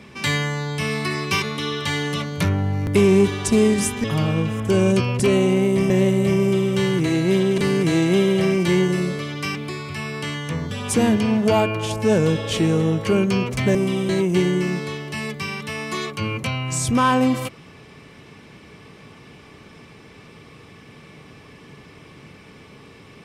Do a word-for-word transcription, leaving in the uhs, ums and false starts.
It is the of the day, and watch the children play, smiling.